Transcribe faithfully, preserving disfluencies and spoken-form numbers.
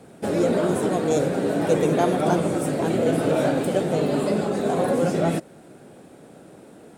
Que tengamos tantos visitantes, que creo que estamos seguros que va a ser